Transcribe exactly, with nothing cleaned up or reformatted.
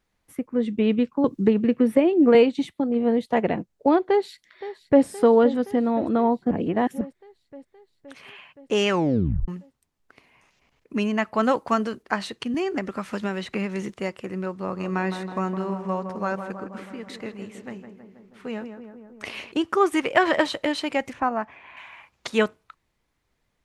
versículos bíblico, bíblicos em inglês disponível no Instagram. Quantas pessoas você não, não alcança, Iraça? Eu. Menina, quando, quando. Acho que nem lembro qual foi a última vez que eu revisitei aquele meu blog, mas quando eu volto lá, eu fico. Fui eu que escrevi isso, velho. Fui eu. Inclusive, eu, eu, eu cheguei a te falar que eu